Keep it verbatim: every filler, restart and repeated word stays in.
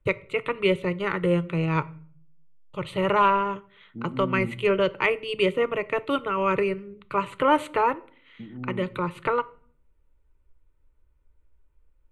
cek-cek kan biasanya ada yang kayak Coursera atau my Mm-mm. skill dot i d. Biasanya mereka tuh nawarin kelas-kelas kan. Ada Mm-mm. kelas-kelas